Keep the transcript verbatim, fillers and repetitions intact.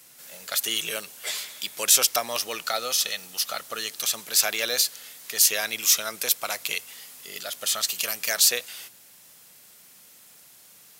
en Castilla y León, y por eso estamos volcados en buscar proyectos empresariales que sean ilusionantes para que eh, las personas que quieran quedarse